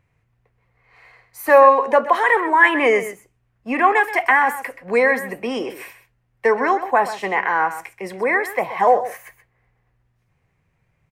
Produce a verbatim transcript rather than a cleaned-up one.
So the bottom line is, you don't have to ask, where's the beef? The real question to ask is, where's the health?